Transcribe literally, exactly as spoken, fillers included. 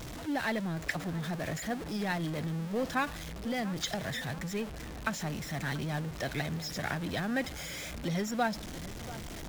ለዓለም አቀፉ ማህበረሰብ ያለንን ቦታ ለመጨረሻ ጊዜ አሳይተናል ያሉት ጠቅላይ ሚኒስትር አብይ አህመድ ለህዝባቸው